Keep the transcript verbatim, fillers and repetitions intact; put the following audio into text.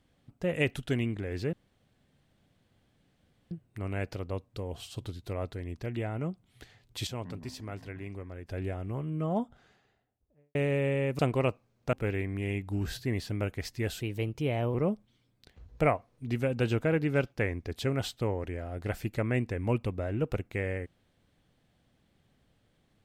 È tutto in inglese, non è tradotto sottotitolato in italiano. Ci sono tantissime altre lingue, ma l'italiano no. E ancora per i miei gusti, mi sembra che stia sui venti euro. Però div- da giocare divertente, c'è una storia, graficamente è molto bello perché